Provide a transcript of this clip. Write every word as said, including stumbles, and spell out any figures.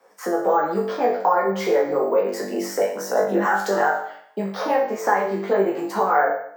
It's in the body. You can't armchair your way to these things, right? You have to have, you can't decide you play the guitar